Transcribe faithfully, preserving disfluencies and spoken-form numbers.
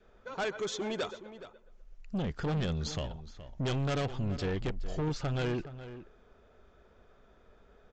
할 것입니다. 네, 그러면서 명나라 황제에게 포상을